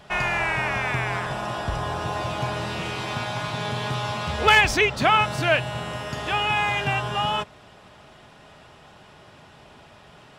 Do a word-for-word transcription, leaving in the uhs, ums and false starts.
Lassie Thompson